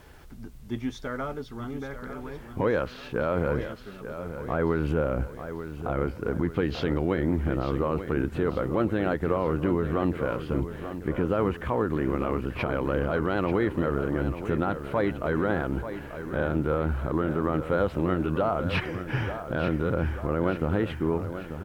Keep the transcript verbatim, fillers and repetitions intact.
Did you start out as a running back right away? Oh yes, yeah. Oh, yes. yeah. I was, uh, I was, I was. Uh, we played single wing, and I was always played a tailback. One thing I could always do was run fast, and because I was cowardly when I was a child, I, I ran away from everything, and to not fight, I ran, and uh, I learned to run fast and learned to dodge. And uh, when I went to high school,